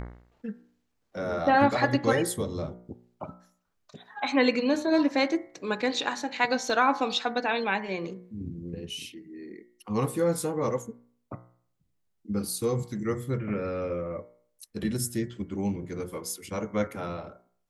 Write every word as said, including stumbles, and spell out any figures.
آه، تعرف هتبقى حد حد كويس كويس؟ ولا؟ احنا اللي جبناه السنة اللي فاتت ما كانش احسن حاجة الصراحة، فمش حابة اتعامل معاه تاني. ماشي. هو انا في واحد صاحبي اعرفه، بس هو فوتوغرافر، ريل استيت ودرون وكده، فبس مش عارف بقى